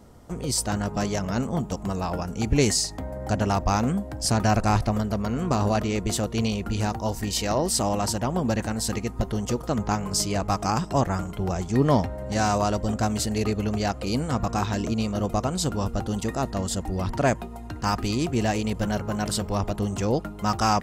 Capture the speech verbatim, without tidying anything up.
istana bayangan untuk melawan iblis. Kedelapan, sadarkah teman-teman bahwa di episode ini pihak official seolah sedang memberikan sedikit petunjuk tentang siapakah orang tua Yuno? Ya, walaupun kami sendiri belum yakin apakah hal ini merupakan sebuah petunjuk atau sebuah trap. Tapi bila ini benar-benar sebuah petunjuk, maka